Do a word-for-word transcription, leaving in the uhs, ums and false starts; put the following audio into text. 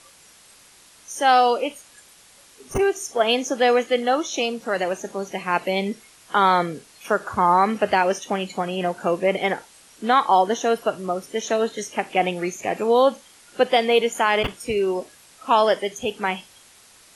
So, it's to explain, so there was the No Shame tour that was supposed to happen um, for Calm, but that was twenty twenty, you know, COVID, and not all the shows, but most of the shows just kept getting rescheduled. But then they decided to call it the Take My